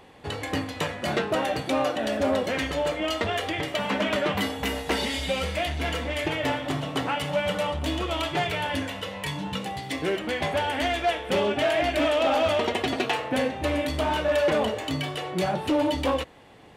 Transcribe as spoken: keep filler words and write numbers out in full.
El mensaje del torero, del timbalero y a su